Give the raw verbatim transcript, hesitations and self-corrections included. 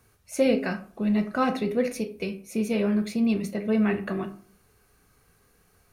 Seega, kui need kaadrid võltsiti, siis ei olnuks inimestel võimalik oma